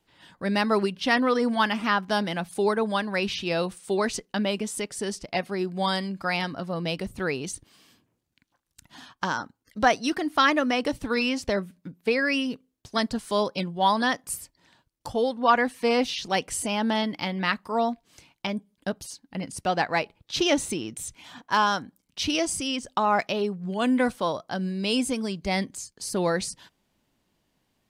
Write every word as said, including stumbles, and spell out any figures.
Remember, we generally want to have them in a four to one ratio, four omega sixes to every one gram of omega threes. Um, but you can find omega threes. They're very plentiful in walnuts, cold water fish like salmon and mackerel, and oops, I didn't spell that right, chia seeds. Um, chia seeds are a wonderful, amazingly dense source